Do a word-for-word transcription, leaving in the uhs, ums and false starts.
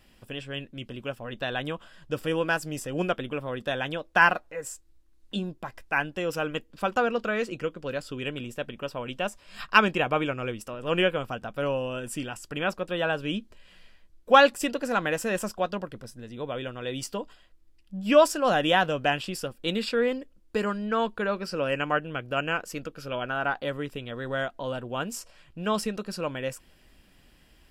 Finish Rain, mi película favorita del año. The Fabelmans, mi segunda película favorita del año. Tar es impactante, o sea, me falta verlo otra vez y creo que podría subir en mi lista de películas favoritas. Ah, mentira, Babylon no lo he visto, es lo único que me falta, pero sí, las primeras cuatro ya las vi. ¿Cuál siento que se la merece de esas cuatro? Porque pues les digo, Babylon no lo he visto. Yo se lo daría a The Banshees of Inisherin, pero no creo que se lo den a Martin McDonagh. Siento que se lo van a dar a Everything Everywhere All at Once. No siento que se lo merezca.